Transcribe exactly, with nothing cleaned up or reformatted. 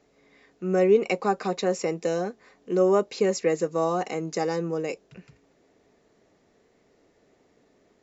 Marine Aquaculture Centre Lower Peirce Reservoir and Jalan Molek